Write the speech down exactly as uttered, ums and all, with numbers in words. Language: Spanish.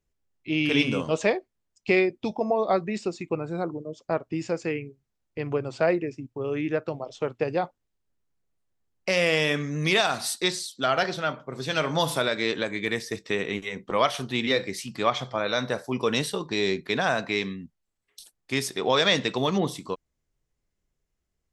Qué Y no lindo. sé, que tú cómo has visto, si conoces algunos artistas en, en Buenos Aires y puedo ir a tomar suerte allá. Eh, mirá, es, la verdad que es una profesión hermosa la que, la que querés este, eh, probar. Yo te diría que sí, que vayas para adelante a full con eso, que, que nada, que, que es, obviamente, como el músico.